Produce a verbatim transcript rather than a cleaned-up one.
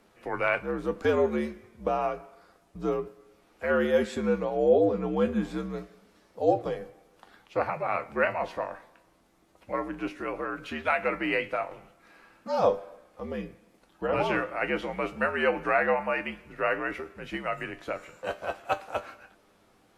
for that. There's a penalty by the aeration in the oil, and the wind is in the oil pan. So how about Grandma's car? Why don't we just drill her? She's not going to be eight thousand. No, I mean, Grandma. Unless I guess unless remember the old drag-on lady, the drag racer, and she might be the exception.